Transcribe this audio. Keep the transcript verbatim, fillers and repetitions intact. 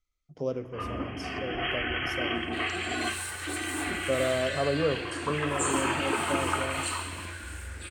political science. So but uh, how about you? What do you know?